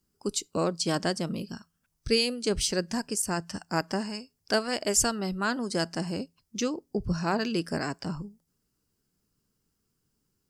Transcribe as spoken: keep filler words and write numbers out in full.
कुछ और ज्यादा जमेगा। प्रेम जब श्रद्धा के साथ आता है तब वह ऐसा मेहमान हो जाता है जो उपहार लेकर आता हो।